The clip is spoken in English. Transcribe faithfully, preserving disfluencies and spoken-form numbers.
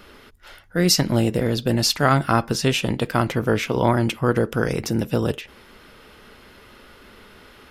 Recently there has been a strong opposition to controversial Orange Order parades in the village.